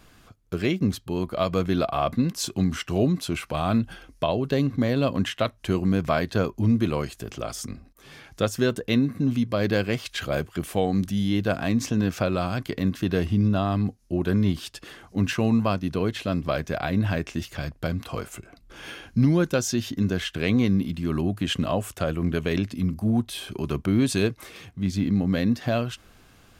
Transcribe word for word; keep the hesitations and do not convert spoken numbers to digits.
Regensburg aber will abends, um Strom zu sparen, Baudenkmäler und Stadttürme weiter unbeleuchtet lassen. Das wird enden wie bei der Rechtschreibreform, die jeder einzelne Verlag entweder hinnahm oder nicht. Und schon war die deutschlandweite Einheitlichkeit beim Teufel. Nur, dass sich in der strengen ideologischen Aufteilung der Welt in gut oder böse, wie sie im Moment herrscht,